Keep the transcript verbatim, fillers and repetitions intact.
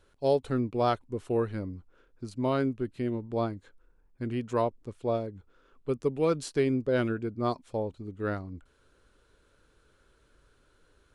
All turned black before him. His mind became a blank, and he dropped the flag. But the blood-stained banner did not fall to the ground.